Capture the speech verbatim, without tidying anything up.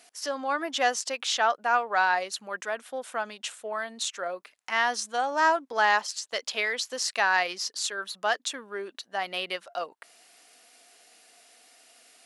Still more majestic shalt thou rise, more dreadful from each foreign stroke, as the loud blast that tears the skies serves but to root thy native oak.